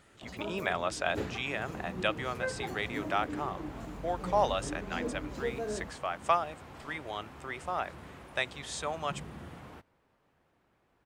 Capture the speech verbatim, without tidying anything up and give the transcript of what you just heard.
You can email us at g m at w m s c radio dot com or call us at nine seven three, six five five, three one three five. Thank you so much.